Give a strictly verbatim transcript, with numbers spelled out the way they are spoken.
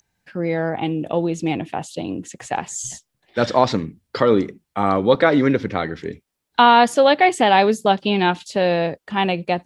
career and always manifesting success. That's awesome. Carly, uh, what got you into photography? Uh, so like I said, I was lucky enough to kind of get